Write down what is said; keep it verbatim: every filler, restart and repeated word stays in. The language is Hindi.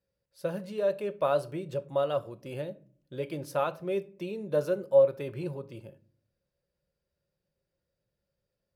सहजिया के पास भी जपमाला होती हैं, लेकिन साथ में तीन डज़न औरतें भी होती हैं।